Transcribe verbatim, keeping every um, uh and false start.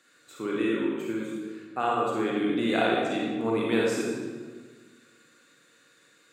处理例如去帮他们处理履历啊以及模拟面试。